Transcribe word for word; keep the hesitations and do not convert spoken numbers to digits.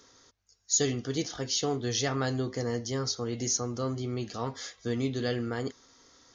Seule une petite fraction de Germano-Canadiens sont les descendants d'immigrants venus de l'Allemagne.